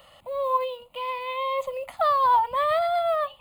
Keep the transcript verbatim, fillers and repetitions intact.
โอ้ยแกฉันเขินนะ